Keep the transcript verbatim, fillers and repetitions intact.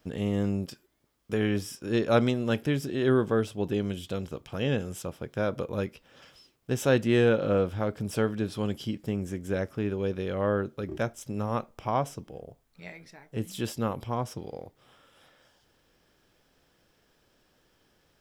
and there's, I mean, like, there's irreversible damage done to the planet and stuff like that, but, like, this idea of how conservatives want to keep things exactly the way they are, like, that's not possible. Yeah, exactly. It's just not possible.